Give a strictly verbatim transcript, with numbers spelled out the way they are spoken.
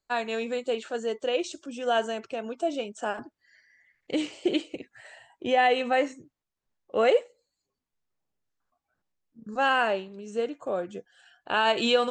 carne, eu inventei de fazer três tipos de lasanha, porque é muita gente, sabe? E, e aí vai. Oi? Vai, misericórdia. Ah, e eu